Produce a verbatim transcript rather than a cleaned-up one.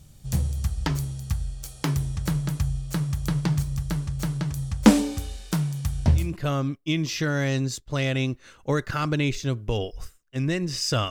Income, insurance, planning, or a combination of both, and then some.